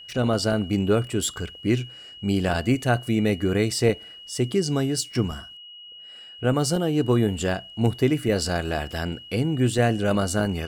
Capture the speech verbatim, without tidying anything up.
Ramazan bin dört yüz kırk bir, miladi takvime göre ise sekiz Mayıs Cuma. Ramazan ayı boyunca muhtelif yazarlardan en güzel Ramazan